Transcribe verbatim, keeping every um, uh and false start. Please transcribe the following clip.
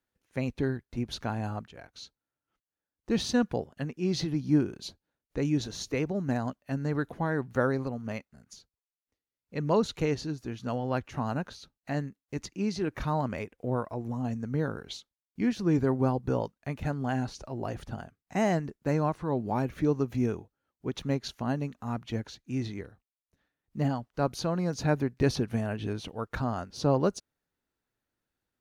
fainter deep sky objects. They're simple and easy to use. They use a stable mount and they require very little maintenance. In most cases, there's no electronics, and it's easy to collimate or align the mirrors. Usually they're well built and can last a lifetime. And they offer a wide field of view, which makes finding objects easier. Now, Dobsonians have their disadvantages or cons, so let's